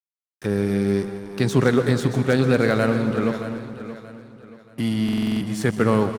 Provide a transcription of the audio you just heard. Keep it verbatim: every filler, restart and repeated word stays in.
eh, que en su, reloj, en su cumpleaños le regalaron un reloj. Y dice, pero